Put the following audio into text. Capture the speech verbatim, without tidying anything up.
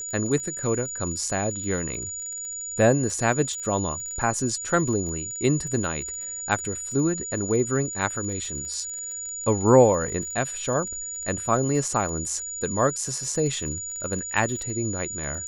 and with the coda comes sad yearning. Then the savage drama passes tremblingly into the night after fluid and wavering affirmations. A roar in F sharp, and finally a silence that marks the cessation of an agitating nightmare.